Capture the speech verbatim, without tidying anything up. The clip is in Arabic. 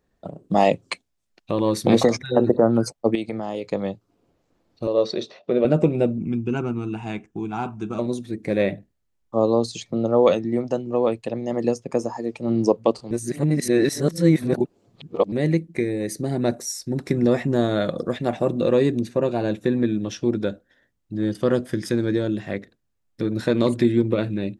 معاك. خلاص ماشي. وممكن اشوف حد كمان من صحابي يجي معايا كمان. خلاص قشطة، ونبقى ناكل من من بلبن ولا حاجة والعبد بقى ونظبط الكلام. خلاص عشان نروق اليوم ده، نروق الكلام، نعمل لسه كذا حاجة كده نظبطهم. بس يعني اسمها طيب مالك، آه، اسمها ماكس. ممكن لو احنا رحنا الحوار ده قريب نتفرج على الفيلم المشهور ده، نتفرج في السينما دي ولا حاجة، نخ- نقضي اليوم بقى هناك.